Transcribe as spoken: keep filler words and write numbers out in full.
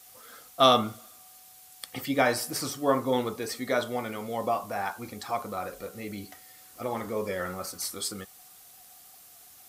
Um, if you guys, this is where I'm going with this. If you guys want to know more about that, we can talk about it, but maybe I don't want to go there unless it's there's some